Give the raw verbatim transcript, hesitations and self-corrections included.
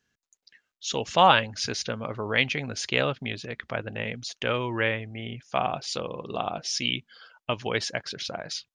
Solfaing system of arranging the scale of music by the names do, re, mi, fa, sol, la, si, a voice exercise.